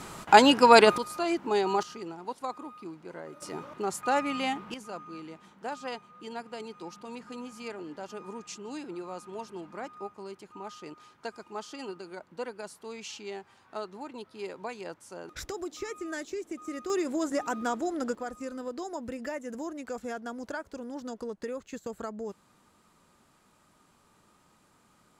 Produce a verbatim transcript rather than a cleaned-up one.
Они говорят, вот стоит моя машина, вот вокруг и убирайте. Наставили и забыли. Даже иногда не то, что механизировано, даже вручную невозможно убрать около этих машин, так как машины дорогостоящие, дворники боятся. Чтобы тщательно очистить территорию возле одного многоквартирного дома, бригаде дворников и одному трактору нужно около трех часов работы.